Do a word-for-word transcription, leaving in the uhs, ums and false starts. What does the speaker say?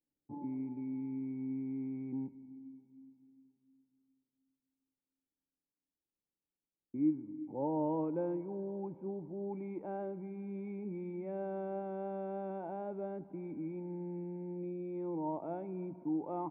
إذ قال يوسف لأبيه يا أبت إني رأيت